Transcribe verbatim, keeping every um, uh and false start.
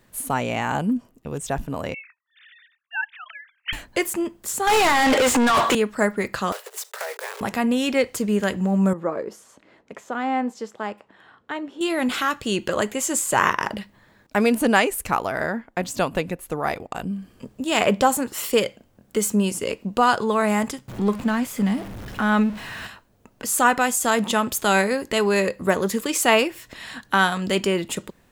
cyan. It was definitely... It's cyan is not the appropriate color for this program. Like, I need it to be like more morose. Like, cyan's just like, I'm here and happy, but like, this is sad. I mean, it's a nice color. I just don't think it's the right one. Yeah, it doesn't fit this music, but Lorianne did look nice in it. Um, side by side jumps though, they were relatively safe. Um, they did a triple